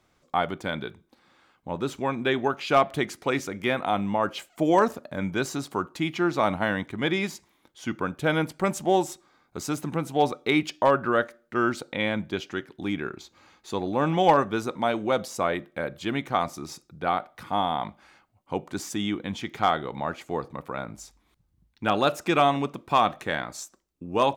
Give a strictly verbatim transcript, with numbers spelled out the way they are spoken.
I've attended. Well, this one-day workshop takes place again on March fourth, and this is for teachers on hiring committees, superintendents, principals, assistant principals, H R directors, and district leaders. So to learn more, visit my website at jimmy casas dot com. Hope to see you in Chicago, March fourth, my friends. Now let's get on with the podcast. Welcome.